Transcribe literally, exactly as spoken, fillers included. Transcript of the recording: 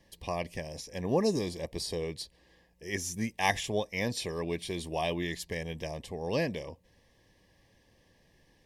podcast. And one of those episodes is the actual answer, which is why we expanded down to Orlando.